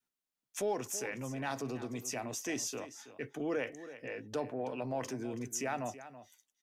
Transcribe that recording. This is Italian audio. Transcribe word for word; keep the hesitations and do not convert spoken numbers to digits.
forse nominato da Domiziano stesso, eppure eh, dopo la morte di Domiziano